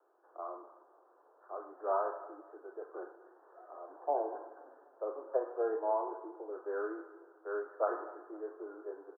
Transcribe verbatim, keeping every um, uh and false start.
Um, how you drive to each of the different um, homes. Doesn't take very long. The people are very, very excited to see your food and to